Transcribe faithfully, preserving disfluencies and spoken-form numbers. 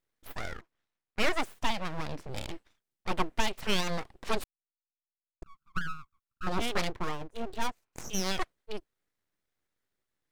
So, there's a statement made to me. Like a big time punch. On the swimming pool. You just, you, you